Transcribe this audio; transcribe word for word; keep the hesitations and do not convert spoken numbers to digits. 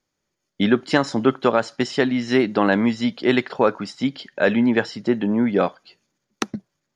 Il obtient son doctorat spécialisé dans la musique électro-acoustique à l'université de New York.